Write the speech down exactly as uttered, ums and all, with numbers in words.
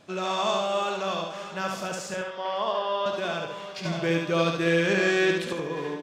لالا نفس مادر کی به داده تو